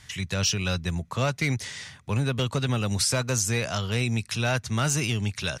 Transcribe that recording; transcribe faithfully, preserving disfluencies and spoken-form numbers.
שליטה של הדמוקרטים. בואו נדבר קודם על המושג הזה, ערי מקלט. מה זה עיר מקלט?